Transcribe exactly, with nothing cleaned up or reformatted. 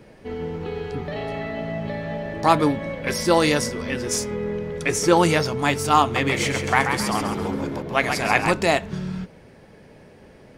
Probably as silly as as as silly as it might sound, maybe I should have practiced on it a little bit. But like I said, I put that